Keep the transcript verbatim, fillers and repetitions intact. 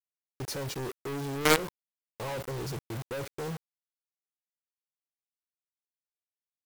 potential is real. I don't think it's a projection.